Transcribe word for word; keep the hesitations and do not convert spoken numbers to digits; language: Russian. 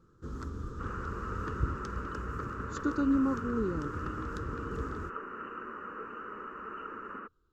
Что-то не могу я.